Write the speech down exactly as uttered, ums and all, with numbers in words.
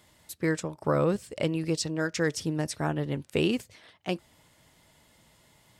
spiritual growth, and you get to nurture a team that's grounded in faith and